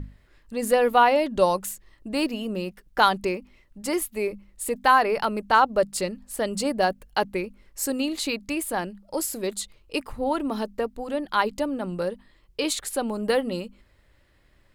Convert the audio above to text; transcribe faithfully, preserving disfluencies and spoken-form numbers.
reservoir dogs ਦੇ remake ਕਾਂਟੇ, ਜਿਸ ਦੇ ਸਿਤਾਰੇ ਅਮਿਤਾਭ ਬੱਚਨ, ਸੰਜੇ ਦੱਤ ਅਤੇ ਸੁਨੀਲ ਸ਼ੈੱਟੀ ਸਨ, ਉਸ ਵਿੱਚ ਇੱਕ ਹੋਰ ਮਹੱਤਵਪੂਰਨ ਆਈਟਮ ਨੰਬਰ 'ਇਸ਼ਕ ਸਮੁੰਦਰ' ਨੇ